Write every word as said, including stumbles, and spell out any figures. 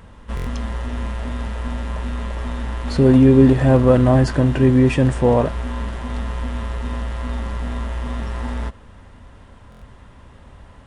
So you will have a noise contribution for